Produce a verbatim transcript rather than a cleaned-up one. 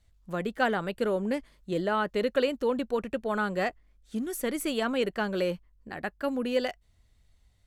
வடிகால் அமைக்கறோம்னு எல்லா தெருக்களையும் தோண்டி போட்டுட்டு போனாங்க, இன்னும் சரி செய்யாம இருக்காங்களே, நடக்க முடியல.